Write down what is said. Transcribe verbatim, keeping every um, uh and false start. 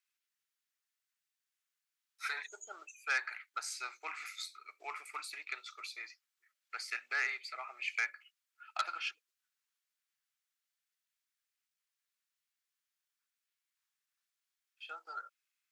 في انسبشن مش فاكر، بس وولف وولف فول ستريت كان سكورسيزي، بس الباقي بصراحة مش فاكر. اعتقد ش... شاتر